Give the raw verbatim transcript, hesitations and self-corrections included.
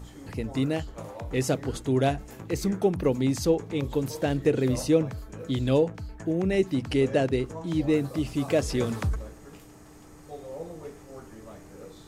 Argentina, esa postura es un compromiso en constante revisión y no una etiqueta de identificación.